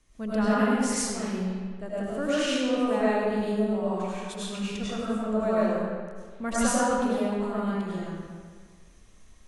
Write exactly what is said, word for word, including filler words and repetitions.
When Dinah explained that the first shoe of Raggedy Ann washed was when she took her from the boiler, Marcella began crying again.